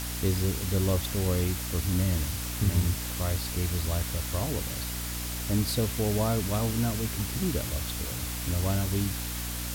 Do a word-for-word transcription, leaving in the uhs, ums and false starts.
is the love story for humanity. Mm-hmm. I mean, Christ gave his life up for all of us. And so for why why would not we continue that love story? You know, why not we